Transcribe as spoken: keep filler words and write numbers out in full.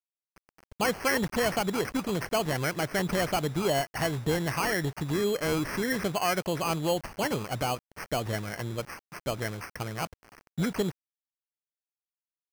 My friend Tejas Abadia, speaking of Spelljammer, my friend Tejas Abadia has been hired to do a series of articles on Roll twenty about Spelljammer and what Spelljammer is coming up. You can